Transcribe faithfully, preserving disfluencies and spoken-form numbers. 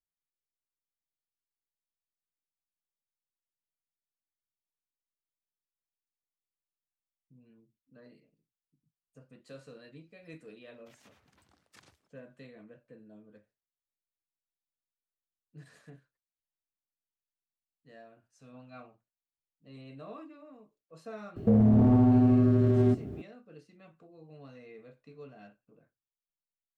Mm, nadie- Sospechoso de Erika que tú eres Alonso. O sea, te cambiaste el nombre. Ya, bueno, supongamos. Eh, no, yo, o sea, no sé si es miedo, pero sí me da un poco como de vértigo la altura.